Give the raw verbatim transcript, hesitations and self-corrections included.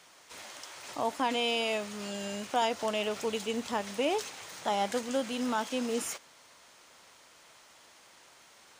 ওখানে প্রায় পনেরো কুড়ি দিন থাকবে, তাই এতগুলো দিন মাকে মিস